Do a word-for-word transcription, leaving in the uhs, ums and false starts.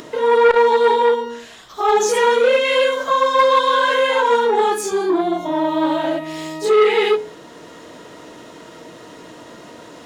好像婴孩啊，我慈母怀。